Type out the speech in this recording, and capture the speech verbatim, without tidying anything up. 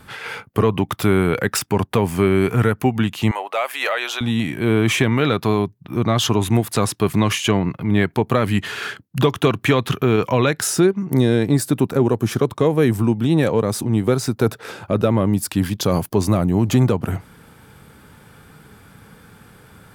produkt eksportowy Republiki Mołdawii, a jeżeli się mylę, to nasz rozmówca z pewnością mnie poprawi. Doktor Piotr Oleksy, Instytut Europy Środkowej w Lublinie oraz Uniwersytet Adama Mickiewicza w Poznaniu. Dzień dobry.